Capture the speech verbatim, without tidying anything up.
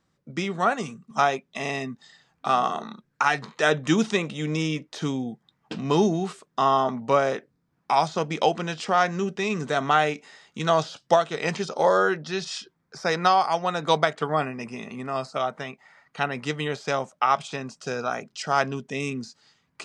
be running. Like, and um, I I do think you need to move, um, but also be open to try new things that might, you know, spark your interest, or just say, no, I want to go back to running again, you know? So I think kind of giving yourself options to like try new things